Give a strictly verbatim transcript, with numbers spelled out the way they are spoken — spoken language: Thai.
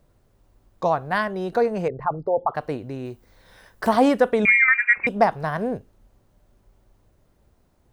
ก่อนหน้านี้ก็ยังเห็นทำตัวปกติดีใครจะไปคิดแบบนั้น